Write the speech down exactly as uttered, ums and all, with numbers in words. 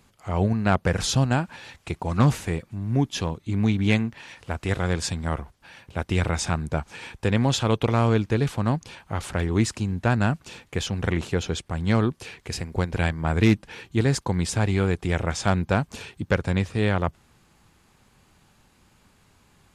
a una persona que conoce mucho y muy bien la tierra del Señor, la Tierra Santa. Tenemos al otro lado del teléfono a Fray Luis Quintana, que es un religioso español que se encuentra en Madrid, y él es comisario de Tierra Santa y pertenece a la